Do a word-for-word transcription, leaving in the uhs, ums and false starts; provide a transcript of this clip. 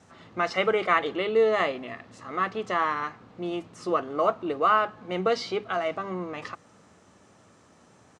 มาใช้บริการอีกเรื่อยๆเนี่ยสามารถที่จะมีส่วนลดหรือว่า membership อะไรบ้างไหมครับ